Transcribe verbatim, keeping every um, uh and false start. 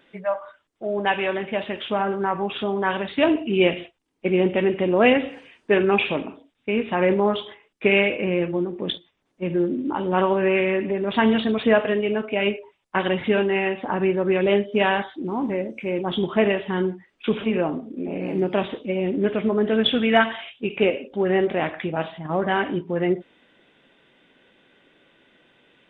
sido una violencia sexual, un abuso, una agresión, y es, evidentemente lo es, pero no solo, ¿sí? Sabemos que, eh, bueno, pues el, a lo largo de, de los años hemos ido aprendiendo que hay agresiones, ha habido violencias, ¿no?, de, que las mujeres han sufrido eh, en, otras, eh, en otros momentos de su vida y que pueden reactivarse ahora y pueden